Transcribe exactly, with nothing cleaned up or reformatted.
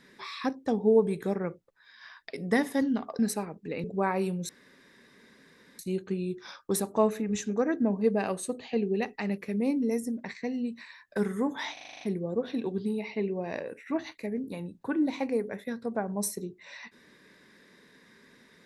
حتى وهو بيجرّب. ده فن فن صعب، لإن وعي موسيقي وثقافي، مش مجرد موهبة أو صوت حلو، لأ أنا كمان لازم أخلّي الروح حلوة، روح الأغنية حلوة، الروح كمان يعني كل حاجة يبقى فيها طابع مصري.